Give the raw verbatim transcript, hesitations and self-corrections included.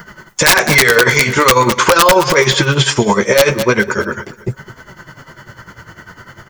That year, he drove twelve races for Ed Whittaker.